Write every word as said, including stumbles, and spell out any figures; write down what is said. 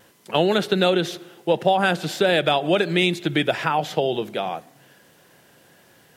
I want us to notice what Paul has to say about what it means to be the household of God.